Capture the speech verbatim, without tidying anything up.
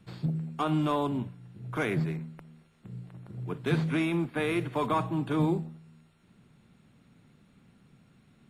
unknown, crazy. Would this dream fade forgotten too?